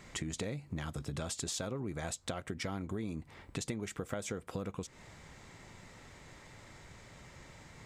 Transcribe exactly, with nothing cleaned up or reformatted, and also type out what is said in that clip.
Tuesday, now that the dust has settled, we've asked Doctor John Green, Distinguished Professor of Political